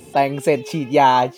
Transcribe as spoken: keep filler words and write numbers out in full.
แต่งเสร็จฉีดยา